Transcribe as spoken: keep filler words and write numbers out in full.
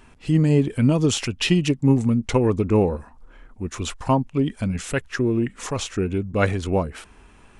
He made another strategic movement toward the door, which was promptly and effectually frustrated by his wife.